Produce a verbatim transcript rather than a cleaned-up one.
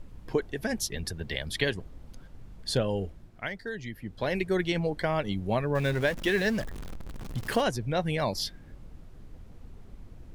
put events into the damn schedule. So I encourage you, if you plan to go to Gamehole Con and you want to run an event, get it in there. Because if nothing else,